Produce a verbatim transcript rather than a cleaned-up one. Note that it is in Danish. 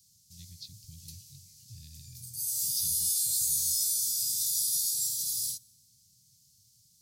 negativ påvirkning af, af tilvækst og så videre.